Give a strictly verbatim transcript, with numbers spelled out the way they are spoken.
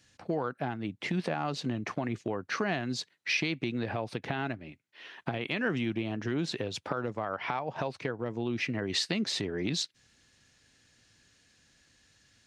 report on the two thousand twenty-four trends shaping the health economy. I interviewed Andrews as part of our How Healthcare Revolutionaries Think series.